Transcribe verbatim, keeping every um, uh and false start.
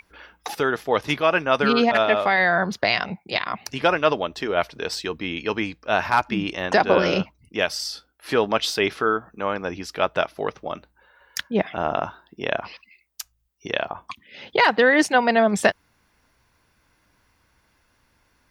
third or fourth. He got another. He had uh, a firearms ban. Yeah. He got another one too after this. You'll be you'll be uh, happy and doubly. Uh, yes, feel much safer knowing that he's got that fourth one. Yeah. Uh, yeah. Yeah. Yeah. There is no minimum sentence.